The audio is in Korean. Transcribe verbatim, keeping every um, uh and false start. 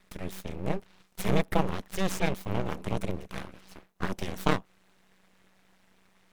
들을 수 있는 재밌고 멋진 시험품을 만들어 드립니다. 어디에서?